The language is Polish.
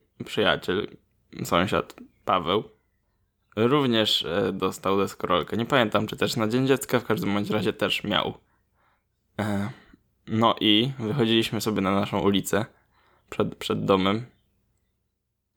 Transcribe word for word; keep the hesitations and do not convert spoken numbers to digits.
przyjaciel, sąsiad Paweł, również dostał deskorolkę. Nie pamiętam, czy też na Dzień Dziecka, w każdym bądź razie też miał. No i wychodziliśmy sobie na naszą ulicę przed, przed domem